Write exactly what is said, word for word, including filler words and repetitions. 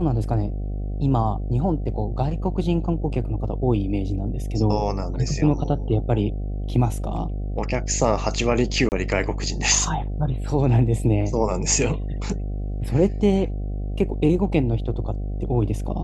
うなんですかね。今、日本ってこう外国人観光客の方多いイメージなんですけど、そうなんですよ。外国の方ってやっぱり来ますか？お客さんはち割きゅう割外国人です。あ、やっぱりそうなんですね。そうなんですよ。それって結構英語圏の人とかって多いですか？